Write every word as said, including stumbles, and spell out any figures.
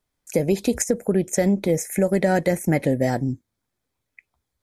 der wichtigste Produzent des Florida Death Metal werden.